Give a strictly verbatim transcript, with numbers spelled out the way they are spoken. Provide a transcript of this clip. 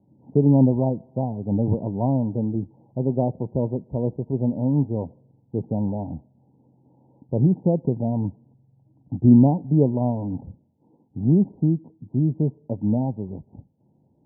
sitting on the right side, and they were alarmed, and the other gospel tells it, tell us this was an angel, this young man. But he said to them, do not be alarmed. You seek Jesus of Nazareth,